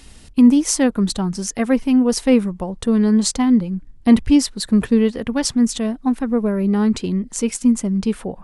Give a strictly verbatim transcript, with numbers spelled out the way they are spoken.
In these circumstances, everything was favourable to an understanding, and peace was concluded at Westminster on February nineteenth, sixteen seventy-four.